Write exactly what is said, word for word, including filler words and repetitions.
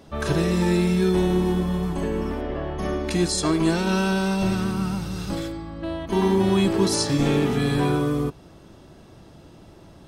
Creio que sonhar o impossível